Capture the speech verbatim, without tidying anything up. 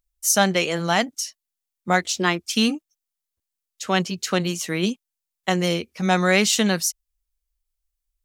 Sunday in Lent, March nineteenth, twenty twenty-three, and the commemoration of